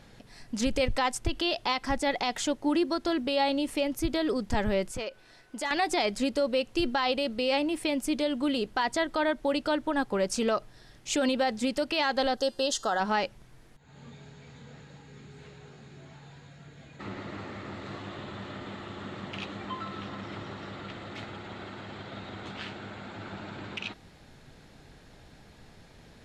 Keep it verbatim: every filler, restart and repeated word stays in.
ধৃতের কাছ থেকে এক হাজার একশো কুড়ি বোতল বেআইনি ফেন্সিডিল উদ্ধার হয়েছে। জানা যায়, ধৃত ব্যক্তি বাইরে বেআইনি ফেন্সিডিলগুলি পাচার করার পরিকল্পনা করেছিল। শনিবার ধৃতকে আদালতে পেশ করা হয়।